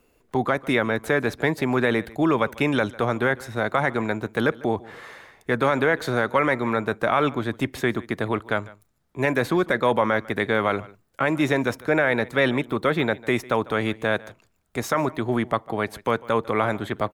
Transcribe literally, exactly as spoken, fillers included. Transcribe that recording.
Bugatti ja Mercedes-Benzi mudelid kuuluvad kindlalt tuhande üheksasaja kahekümnendate lõpu ja tuhande üheksasaja kolmekümnendate alguse tippsõidukite hulka. Nende suurte kaubamärkide kõrval andis endast kõneainet veel mitu tosinat teist autoehitajat, kes samuti huvi pakkuvaid sportauto lahendusi pakuvad.